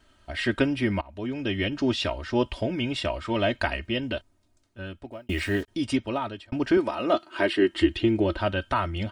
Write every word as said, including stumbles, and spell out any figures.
啊，是根据马伯庸的原著小说同名小说来改编的。呃，不管你是一集不落的全部追完了，还是只听过他的大名